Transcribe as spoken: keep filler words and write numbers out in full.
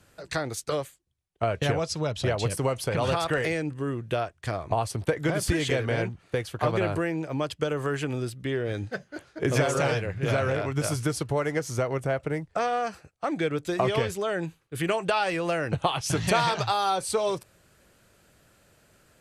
kind of stuff. Uh, yeah, what's the website? Yeah, what's Chip? the website? Oh, that's great. hop and brew dot com. Awesome. Th good I to see you again, it, man. man. Thanks for coming. I'm going to bring a much better version of this beer in. Is that right? Is yeah, that right? Yeah, well, this yeah. is disappointing us? Is that what's happening? Uh, I'm good with it. You okay. always learn. If you don't die, you learn. Awesome. Tom, uh, so